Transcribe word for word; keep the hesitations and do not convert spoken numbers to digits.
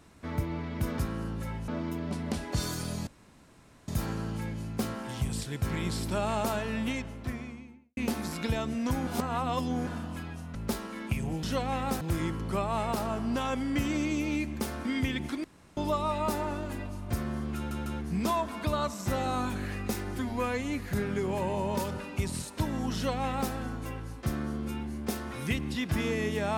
Если пристали ты, взглянула и уже улыбка на миг мелькнула, но в глазах твоих лед и стужа, ведь тебе я